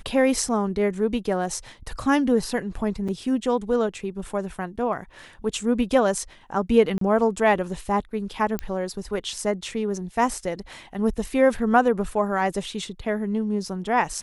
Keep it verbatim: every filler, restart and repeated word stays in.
Carrie Sloane dared Ruby Gillis to climb to a certain point in the huge old willow tree before the front door, which Ruby Gillis, albeit in mortal dread of the fat green caterpillars with which said tree was infested, and with the fear of her mother before her eyes if she should tear her new muslin dress,